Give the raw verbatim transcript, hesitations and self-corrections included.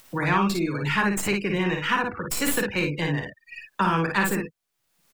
around you and how to take it in and how to participate in it um, as it